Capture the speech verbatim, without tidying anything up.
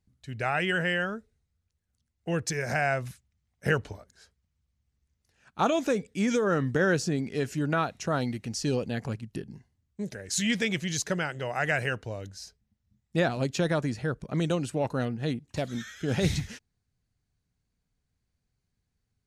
to dye your hair or to have hair plugs? I don't think either are embarrassing if you're not trying to conceal it and act like you didn't. Okay, so you think if you just come out and go, I got hair plugs. Yeah, like check out these hair plugs. I mean, don't just walk around, hey, tapping, hey.